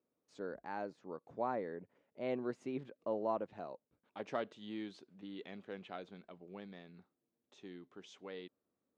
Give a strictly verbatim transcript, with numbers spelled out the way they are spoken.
as required and received a lot of help. I tried to use the enfranchisement of women to persuade